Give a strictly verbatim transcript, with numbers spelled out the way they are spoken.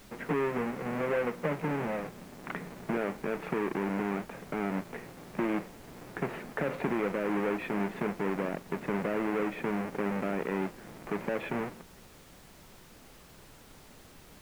True in, in the way of thinking? Or? No, absolutely not. Um, the custody evaluation is simply that. It's an evaluation done by a professional